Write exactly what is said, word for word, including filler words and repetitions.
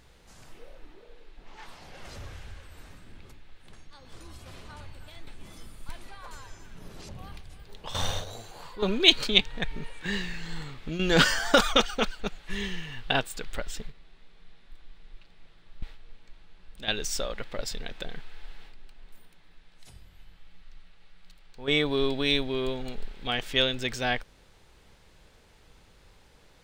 Oh, minion! No! That's depressing. That is so depressing right there. Wee woo, wee woo. My feelings exact.